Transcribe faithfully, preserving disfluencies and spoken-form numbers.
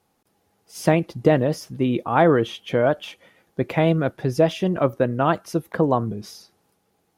Saint Denis, the Irish church, became a possession of the Knights of Columbus.